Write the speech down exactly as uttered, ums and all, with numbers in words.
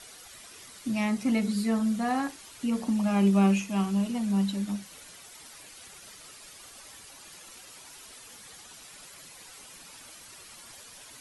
Yani televizyonda yokum galiba şu an, öyle mi acaba?